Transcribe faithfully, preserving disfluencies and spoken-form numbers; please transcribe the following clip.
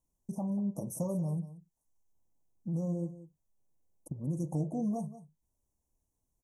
Trong Cảnh Sơn này, nơi kiểu như cái cố cung ấy.